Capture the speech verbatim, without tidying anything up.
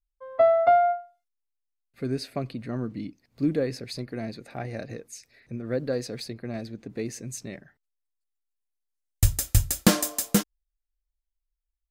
For this funky drummer beat, blue dice are synchronized with hi-hat hits, and the red dice are synchronized with the bass and snare.